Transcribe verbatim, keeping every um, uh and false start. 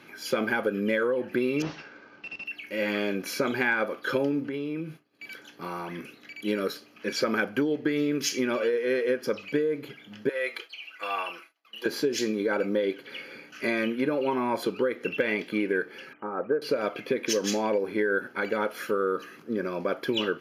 Some have a narrow beam, and some have a cone beam. Um, you know, and some have dual beams. You know, it, it's a big, big um, decision you got to make. And you don't want to also break the bank either. Uh, this uh, particular model here I got for, you know, about two hundred